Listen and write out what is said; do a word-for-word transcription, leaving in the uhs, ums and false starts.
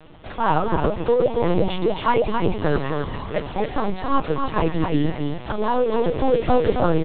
Cloud fully manage the Tidy server that sits on top of Tidy, allowing you to fully focus on